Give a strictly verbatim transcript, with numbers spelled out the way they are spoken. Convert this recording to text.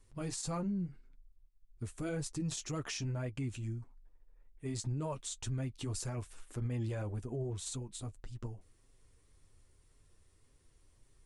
My son, the first instruction I give you is not to make yourself familiar with all sorts of people.